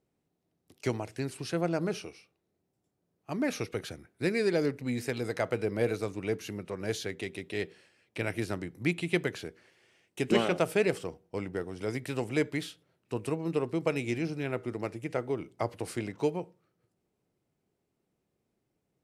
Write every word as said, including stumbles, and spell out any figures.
Και ο Μαρτίνς τους έβαλε αμέσως. Αμέσως παίξανε. Δεν είναι δηλαδή ότι ήθελε δεκαπέντε μέρες να δουλέψει με τον Έσε και, και, και, και να αρχίσει να μπει. Μπήκε και παίξε. Και το yeah. έχει καταφέρει αυτό ο Ολυμπιακός. Δηλαδή και το βλέπεις τον τρόπο με τον οποίο πανηγυρίζουν οι αναπληρωματικοί τα γκολ. Από το φιλικό